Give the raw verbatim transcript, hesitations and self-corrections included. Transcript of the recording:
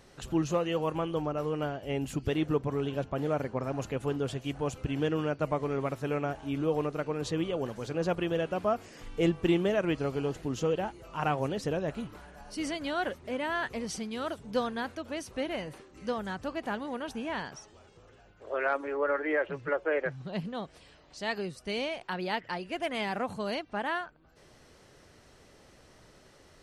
Expulsó a Diego Armando Maradona en su periplo por la Liga Española. Recordamos que fue en dos equipos, primero en una etapa con el Barcelona y luego en otra con el Sevilla. Bueno, pues en esa primera etapa el primer árbitro que lo expulsó era aragonés, era de aquí. Sí, señor, era el señor Donato Pes Pérez. Donato, ¿qué tal? Muy buenos días. Hola, muy buenos días, un placer. Bueno, o sea que usted había, hay que tener arrojo, ¿eh? Para